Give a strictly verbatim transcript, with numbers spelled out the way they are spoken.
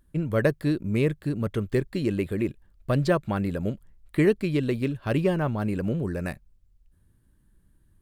இன் வடக்கு, மேற்கு மற்றும் தெற்கு எல்லைகளில் பஞ்சாப் மாநிலமும், கிழக்கு எல்லையில் ஹரியானா மாநிலமும் உள்ளன.